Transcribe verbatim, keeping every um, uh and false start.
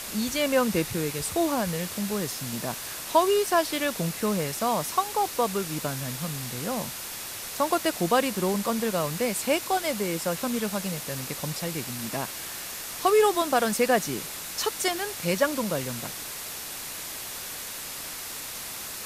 이재명 대표에게 소환을 통보했습니다. 허위 사실을 공표해서 선거법을 위반한 혐의인데요. 선거 때 고발이 들어온 건들 가운데 세 건에 대해서 혐의를 확인했다는 게 검찰 얘기입니다. 허위로 본 발언 세 가지. 첫째는 대장동 관련 발언.